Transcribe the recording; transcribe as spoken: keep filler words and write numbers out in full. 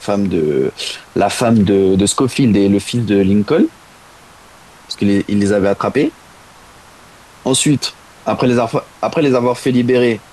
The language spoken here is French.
femme de, la femme de, de Scofield et le fils de Lincoln, parce qu'il les, il les avait attrapés. Ensuite, après les, avoir, après les avoir fait libérer,